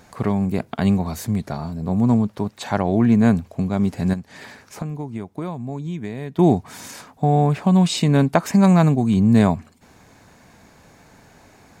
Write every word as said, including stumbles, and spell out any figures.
그런 게 아닌 것 같습니다. 너무너무 또 잘 어울리는 공감이 되는 선곡이었고요. 뭐 이 외에도 어, 현호 씨는 딱 생각나는 곡이 있네요.